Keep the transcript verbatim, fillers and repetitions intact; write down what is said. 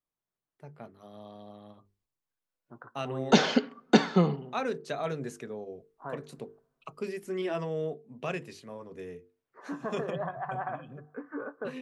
たかな。なんかあのあるっちゃあるんですけど、はい、これちょっと確実にあのバレてしまうので